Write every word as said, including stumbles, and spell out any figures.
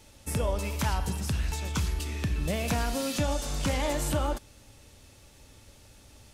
손이 앞에서 사라져줄게. 내가 부족해서